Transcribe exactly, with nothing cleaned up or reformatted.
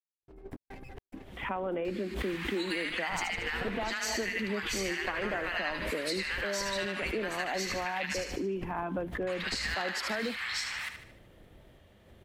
tell an agency, do your job. But that's the position we find ourselves in. And, you know, I'm glad that we have a good bipartisan